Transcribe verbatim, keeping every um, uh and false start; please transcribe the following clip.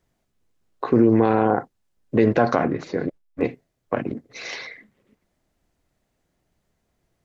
車、レンタカーですよね。やっぱり。